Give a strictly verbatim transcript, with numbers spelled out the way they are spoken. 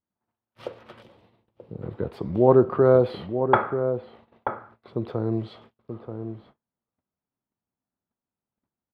I've got some watercress, watercress. Sometimes, sometimes